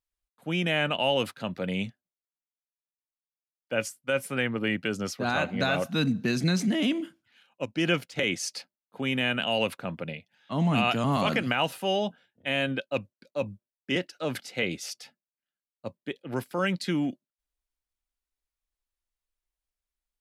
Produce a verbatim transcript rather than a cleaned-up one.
Queen Anne Olive Company. That's that's the name of the business we're that, talking that's about. That's the business name? A Bit of Taste. Queen Anne Olive Company. Oh my uh, god. Fucking mouthful and a a bit of taste. A bit referring to